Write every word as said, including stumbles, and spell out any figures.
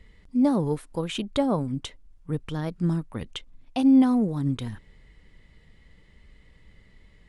"No, of course you don't," replied Margaret, "and no wonder."